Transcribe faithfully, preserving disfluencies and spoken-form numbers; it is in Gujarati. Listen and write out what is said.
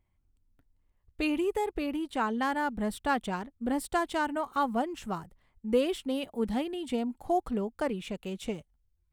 પેઢી દર પેઢી ચાલનારા ભ્રષ્ટાચાર, ભ્રષ્ટાચારનો આ વંશવાદ દેશને ઊધઈની જેમ ખોખલો કરી શકે છે.